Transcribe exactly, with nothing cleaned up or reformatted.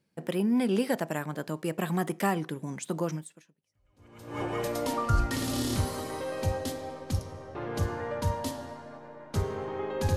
Πριν είναι λίγα τα πράγματα τα οποία πραγματικά λειτουργούν στον κόσμο της προσωπικής.